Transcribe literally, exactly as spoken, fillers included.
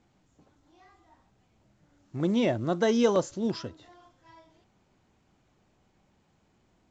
мне надоело слушать